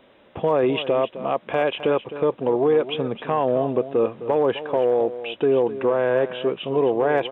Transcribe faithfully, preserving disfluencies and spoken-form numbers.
placed. I, I patched up a couple of rips in the cone, but the voice coil still drags, so it's a little raspy.